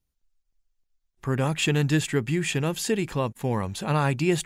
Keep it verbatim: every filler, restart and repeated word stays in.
Production and distribution of City Club forums on Ideas